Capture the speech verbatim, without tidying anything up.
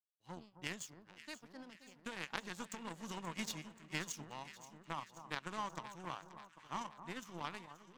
然后联署，所以不是那么简单。对，而且是总统、副总统一起联署哦，那两个都要找出来，然后联署完了以后。